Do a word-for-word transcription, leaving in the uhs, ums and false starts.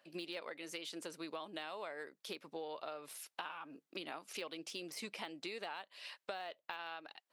Media organizations, as we well know, are capable of, um, you know, fielding teams who can do that. But um,